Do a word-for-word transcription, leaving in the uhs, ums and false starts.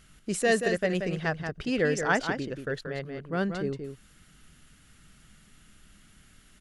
He says that if anything happened to Peters, I should be the first man he would run to.